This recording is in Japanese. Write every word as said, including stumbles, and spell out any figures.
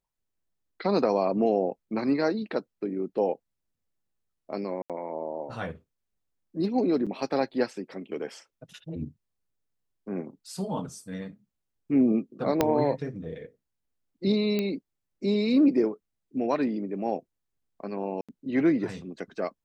カナダはもう何がいいかというと、あのー、はい。日本よりも働きやすい環境です。はい。うん。そうなんですね。うん。あのー、どういう点でいい、いい意味でも悪い意味でも、あのー、緩いです、はい、むちゃくちゃ。